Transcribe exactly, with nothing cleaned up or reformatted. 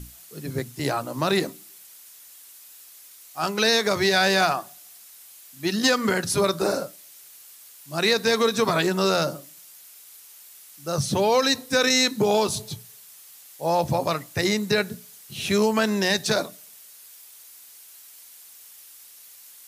ഒരു വ്യക്തിയാണ് Mariyam. ആംഗ്ലേയ കവിയായ William Wordsworth മറിയത്തെക്കുറിച്ച് പറയുന്നത് the solitary boast of our tainted human nature.